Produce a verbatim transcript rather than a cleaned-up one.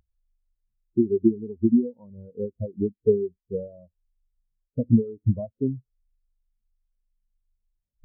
we will do a little video on our airtight wood stove uh, secondary combustion.